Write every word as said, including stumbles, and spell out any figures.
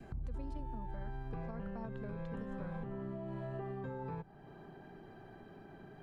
The reading over, the clerk bowed low to the throne.